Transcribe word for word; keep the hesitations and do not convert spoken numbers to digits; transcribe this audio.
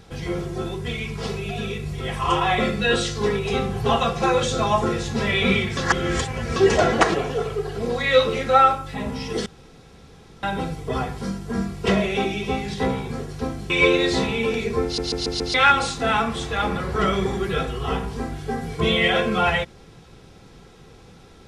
You'll be clean behind the screen of a post office maid. We'll give out pensions and right. Daisy, easy, our stamps down the road of life. Me and my